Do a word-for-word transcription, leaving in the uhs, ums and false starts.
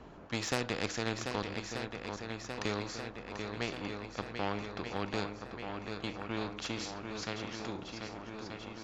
Beside the excellent cocktails, make it a point to order it grilled cheese sandwich too.